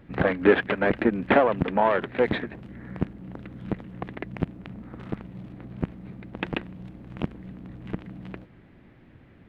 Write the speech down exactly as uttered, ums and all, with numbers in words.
thing disconnected, and tell them tomorrow to fix it.